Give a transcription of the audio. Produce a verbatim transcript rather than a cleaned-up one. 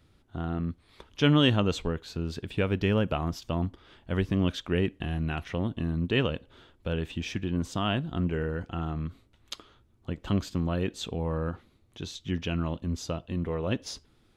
Um, generally how this works is if you have a daylight balanced film, everything looks great and natural in daylight. But if you shoot it inside under um, like tungsten lights or just your general inside indoor lights,